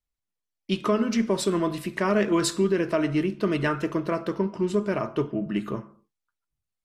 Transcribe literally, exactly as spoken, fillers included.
I coniugi possono modificare o escludere tale diritto mediante contratto concluso per atto pubblico.